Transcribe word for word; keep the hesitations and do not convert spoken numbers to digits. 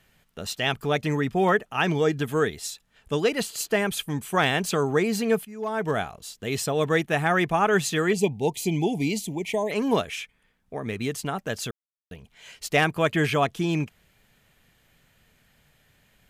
The Stamp Collecting Report, I'm Lloyd DeVries. The latest stamps from France are raising a few eyebrows. They celebrate the Harry Potter series of books and movies, which are English. Or maybe it's not that surprising. Stamp collector Joachim